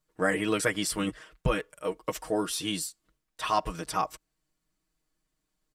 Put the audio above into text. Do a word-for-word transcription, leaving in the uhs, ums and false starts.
right? He looks like he's swinging, but of, of course he's top of the top.